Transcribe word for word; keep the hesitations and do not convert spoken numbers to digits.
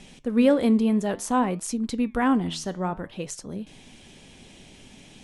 "The real Indians outside seem to be brownish," said Robert hastily.